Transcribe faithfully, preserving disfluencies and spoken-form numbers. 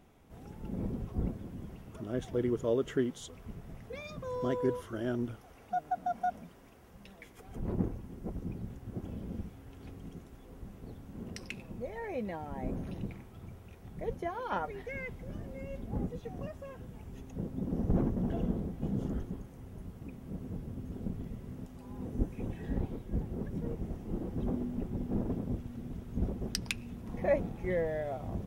A nice lady with all the treats. My good friend. Very nice. Good job. Good girl.